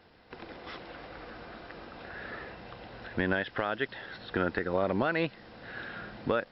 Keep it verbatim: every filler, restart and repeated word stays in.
It's going to be a nice project. It's going to take a lot of money, but